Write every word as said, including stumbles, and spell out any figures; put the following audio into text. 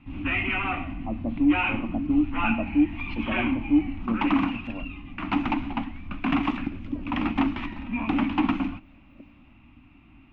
Alt satu, borrokatu, kanpatu, eta lantzatu, gordetu zegoen.